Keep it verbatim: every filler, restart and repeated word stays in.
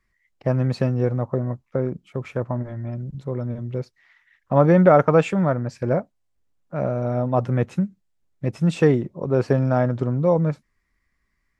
Kendimi senin yerine koymakta çok şey yapamıyorum yani zorlanıyorum biraz. Ama benim bir arkadaşım var mesela. Ee, adı Metin. Metin şey o da seninle aynı durumda. O mes-